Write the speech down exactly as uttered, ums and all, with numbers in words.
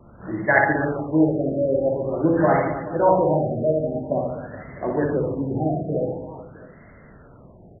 exactly what the rules and what it's going to look like. It also has development stuff uh, with us. We have to